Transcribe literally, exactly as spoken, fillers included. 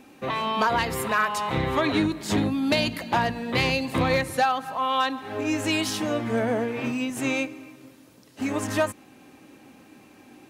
My life's not for you to make a name for yourself on. Easy, sugar, easy. He was just